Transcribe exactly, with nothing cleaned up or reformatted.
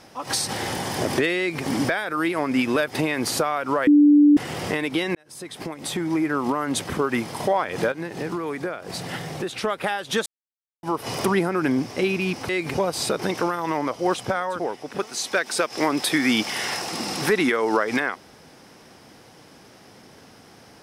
A big battery on the left-hand side right. And again, that six point two liter runs pretty quiet, doesn't it? It really does. This truck has just over three hundred eighty big plus, I think, around on the horsepower. We'll put the specs up onto the video right now.